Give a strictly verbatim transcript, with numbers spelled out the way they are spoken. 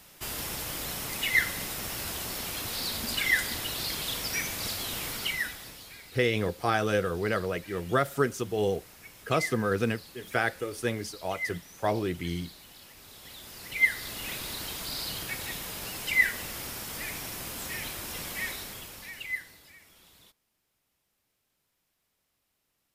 Paying or Pilot or whatever, like your referenceable customers. And in, in fact, those things ought to probably be